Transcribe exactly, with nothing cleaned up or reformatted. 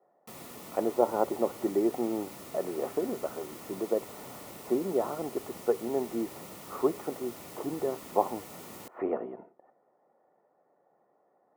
Eine Sache hatte ich noch gelesen, eine sehr schöne Sache, wie ich finde. Seit zehn Jahren gibt es bei Ihnen die Frequently Kinderwochenferien.